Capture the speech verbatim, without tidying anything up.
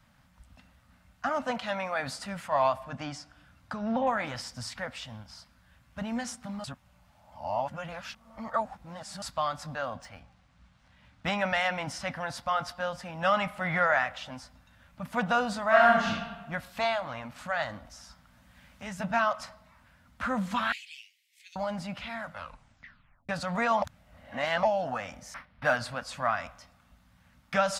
I don't think Hemingway was too far off with these glorious descriptions, but he missed the most obvious responsibility. Being a man means taking responsibility not only for your actions, but for those around you, your family and friends. It is about providing for the ones you care about. Because a real man always does what's right. Gus